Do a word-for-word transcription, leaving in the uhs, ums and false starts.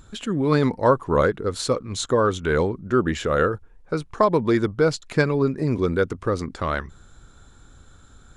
Mister William Arkwright of Sutton Scarsdale, Derbyshire, has probably the best kennel in England at the present time.